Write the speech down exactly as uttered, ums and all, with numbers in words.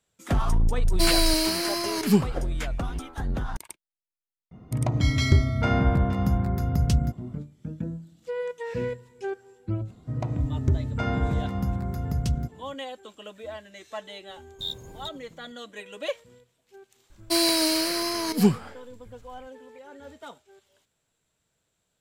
Wait, uyat. Wait, uyat. Matay ka pa, uyat. Ngone itong kalubian na ipade nga. Maam ni tano breg lubi. Ito rin pagkakuha ng kalubian na bitaw.